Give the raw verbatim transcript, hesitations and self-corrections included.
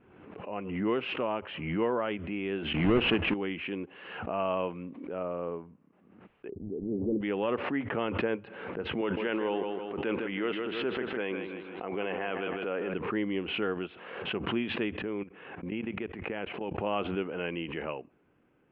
on your stocks, your ideas, your situation. Um, uh, There's going to be a lot of free content that's more general, but then for your specific things, I'm going to have it uh, in the premium service. So please stay tuned. Need to get to cash flow positive, and I need your help.